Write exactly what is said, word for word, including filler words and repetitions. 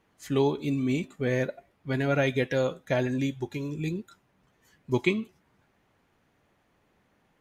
flow in Make where whenever I get a Calendly booking link, booking,